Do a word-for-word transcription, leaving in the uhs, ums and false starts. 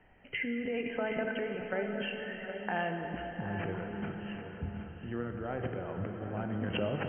Two days flight up during the French, and... I see. You were in a dry spell, but you're landing yourself?